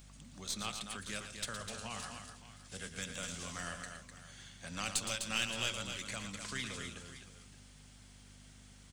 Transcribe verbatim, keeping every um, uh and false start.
was not to forget the terrible harm that had been done to America, and not to let nine eleven become the prelude